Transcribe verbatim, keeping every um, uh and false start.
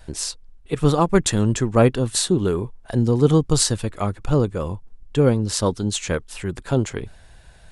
It was opportune to write of Sulu and the little Pacific archipelago during the Sultan's trip through the country.